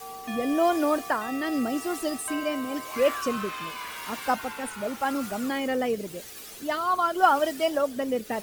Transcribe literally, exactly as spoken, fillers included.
ಎಲ್ಲೋ ನೋಡ್ತಾ ನನ್ ಮೈಸೂರ್ ಸಿಲ್ಕ್ ಸೀರೆ ಮೇಲ್ ಕೇಕ್ ಚೆಲ್ಬಿಟ್ಲು. ಅಕ್ಕಪಕ್ಕ ಸ್ವಲ್ಪನೂ ಗಮನ ಇರಲ್ಲ ಇವ್ರಿಗೆ. ಯಾವಾಗ್ಲೂ ಅವ್ರದ್ದೇ ಲೋಕ್ದಲ್ಲಿರ್ತಾರೆ.